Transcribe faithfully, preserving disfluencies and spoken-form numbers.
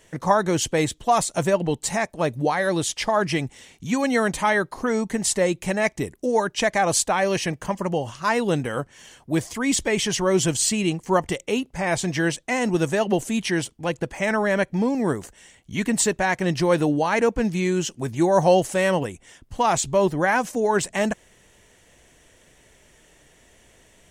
cargo space, plus available tech like wireless charging, you and your entire crew can stay connected. Or check out a stylish and comfortable Highlander with three spacious rows of seating for up to eight passengers and with available features like the panoramic moonroof. You can sit back and enjoy the wide-open views with your whole family. Plus, both RAV fours and